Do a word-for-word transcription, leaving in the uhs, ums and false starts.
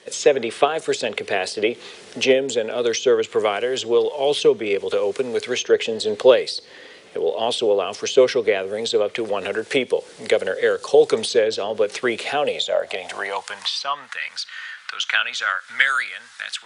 At seventy-five percent capacity, gyms and other service providers will also be able to open with restrictions in place. It will also allow for social gatherings of up to one hundred people. Governor Eric Holcomb says all but three counties are getting to reopen some things. Those counties are Marion, that's where